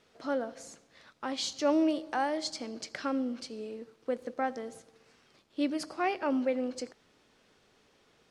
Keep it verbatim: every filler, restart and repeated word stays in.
Apollos, I strongly urged him to come to you with the brothers. He was quite unwilling to